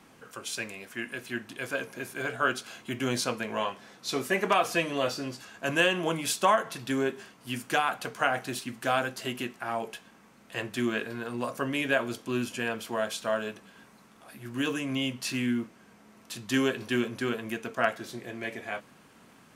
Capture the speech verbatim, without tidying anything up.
for singing. If you if you if it, if it hurts, you're doing something wrong. So think about singing lessons, and then when you start to do it, you've got to practice. You've got to take it out and do it. And for me, that was blues jams where I started. You really need to to do it and do it and do it and get the practice and, and make it happen.